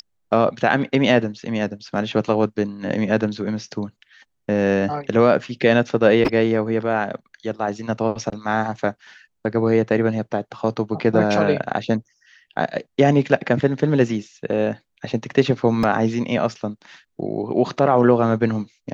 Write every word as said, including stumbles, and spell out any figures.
اه بتاع ايمي إيمي ادمز ايمي ادمز معلش بتلخبط بين ايمي ادمز وايما ستون. آه اللي هو في كائنات فضائية جاية، وهي بقى يلا عايزين نتواصل معاها. ف فجابوا هي تقريبا هي بتاعة تخاطب ما وكده، اتفرجتش عليه. عشان ع- يعني لا كان فيلم فيلم لذيذ، آه عشان تكتشف هم عايزين ايه اصلا، و- واخترعوا لغة ما بينهم.